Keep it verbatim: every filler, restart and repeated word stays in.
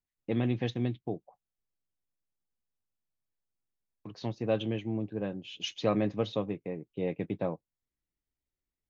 é manifestamente pouco, porque são cidades mesmo muito grandes, especialmente Varsóvia, que é, que é a capital.